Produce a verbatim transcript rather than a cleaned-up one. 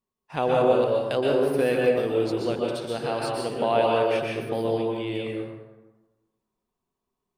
However, Ellen Fairclough was elected to the House in a by-election the following year.